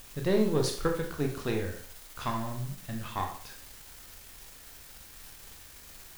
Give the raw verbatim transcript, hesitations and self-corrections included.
The day was perfectly clear, calm and hot.